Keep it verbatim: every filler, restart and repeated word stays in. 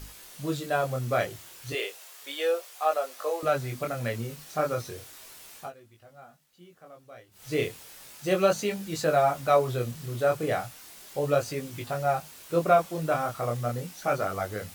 बुजिना मोनबाय जे बियो आनन्दखौ लाजि फोनांनायनि साजासो आरो बिथाङा थि खालामबाय जे जेब्लासिम इसोरा गावजों नुजाफैया अब्लासिम बिथाङा गोब्राब उनदाहा खालामनानै साजा लागोन।